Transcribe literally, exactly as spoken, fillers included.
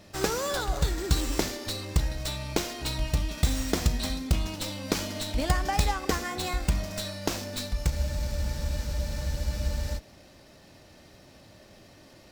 Dilambai dong tangannya.